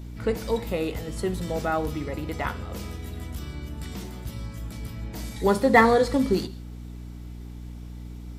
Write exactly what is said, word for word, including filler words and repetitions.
Click OK and The Sims Mobile will be ready to download. Once the download is complete,